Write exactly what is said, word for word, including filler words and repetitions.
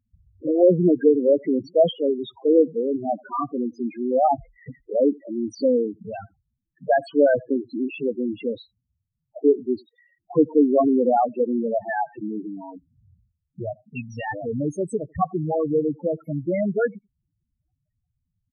It wasn't a good look, and especially it was clear they didn't have confidence in Drew Lock, right? I mean, so, yeah, that's where I think you should have been just, just quickly running it out, getting to the half, and moving on. Yeah, exactly. Let's get a couple more really quick from Danberg.